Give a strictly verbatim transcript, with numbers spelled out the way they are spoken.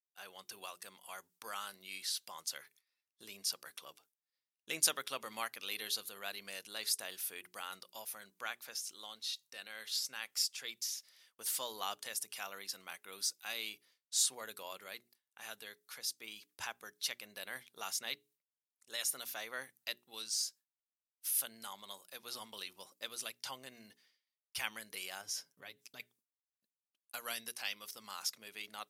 I want to welcome our brand new sponsor, Lean Supper Club. Lean Supper Club are market leaders of the ready-made lifestyle food brand, offering breakfast, lunch, dinner, snacks, treats with full lab-tested calories and macros. I swear to God, right? I had their crispy peppered chicken dinner last night. Less than a fiver. It was phenomenal. It was unbelievable. It was like tonguing Cameron Diaz, right? Like around the time of the Mask movie, not